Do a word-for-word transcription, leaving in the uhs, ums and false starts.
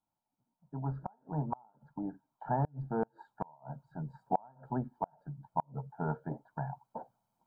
It was faintly marked with transverse stripes and slightly flattened from the perfect route.